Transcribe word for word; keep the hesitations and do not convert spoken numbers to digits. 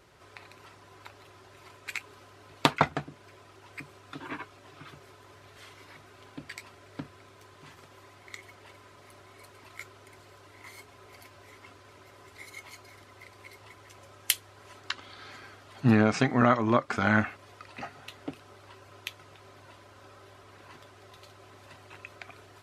Yeah, I think we're out of luck there.